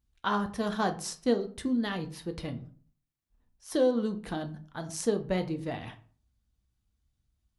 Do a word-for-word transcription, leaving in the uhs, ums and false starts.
Arthur had still two knights with him, Sir Lucan and Sir Bedivere.